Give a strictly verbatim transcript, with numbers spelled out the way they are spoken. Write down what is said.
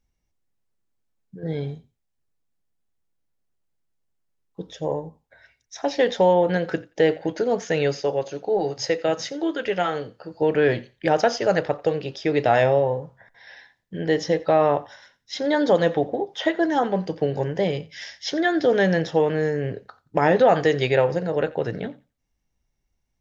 네. 그쵸. 사실 저는 그때 고등학생이었어가지고, 제가 친구들이랑 그거를 야자 시간에 봤던 게 기억이 나요. 근데 제가 십 년 전에 보고, 최근에 한 번 또 본 건데, 십 년 전에는 저는 말도 안 되는 얘기라고 생각을 했거든요.